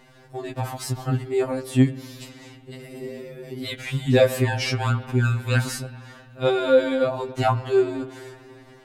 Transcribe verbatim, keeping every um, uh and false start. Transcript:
on n'est pas forcément les meilleurs là-dessus. Et, et puis il a fait un chemin un peu inverse euh, en termes de